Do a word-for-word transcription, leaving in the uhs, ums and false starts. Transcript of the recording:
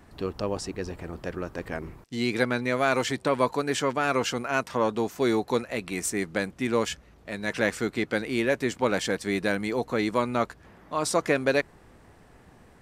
től tavaszig ezeken a területeken. Jégre menni a városi tavakon és a városon áthaladó folyókon egész évben tilos. Ennek legfőképpen élet- és balesetvédelmi okai vannak. A szakemberek